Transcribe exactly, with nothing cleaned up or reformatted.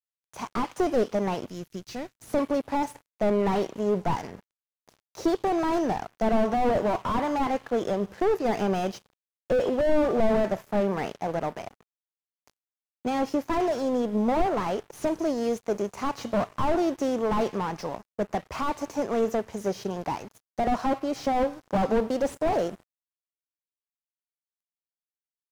To activate the Night View feature, simply press the Night View button. Keep in mind, though, that although it will automatically improve your image, it will lower the frame rate a little bit. Now, if you find that you need more light, simply use the detachable L E D light module with the patented laser positioning guides that'll help you show what will be displayed.